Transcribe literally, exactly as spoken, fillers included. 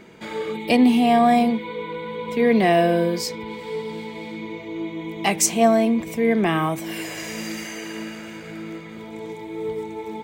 Inhaling through your nose, exhaling through your mouth.